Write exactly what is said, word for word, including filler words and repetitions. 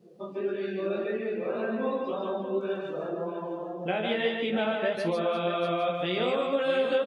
La vieille qui m'aperçoit,